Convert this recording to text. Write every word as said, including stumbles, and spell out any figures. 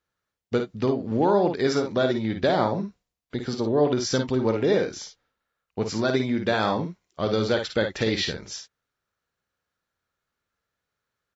But the world isn't letting you down because the world is simply what it is. What's letting you down are those expectations.